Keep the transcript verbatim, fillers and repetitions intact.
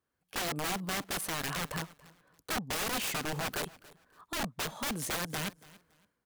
کہ میں واپس آ رہا تھا تو بارش شروع ہو گئی اور بہت زیادہ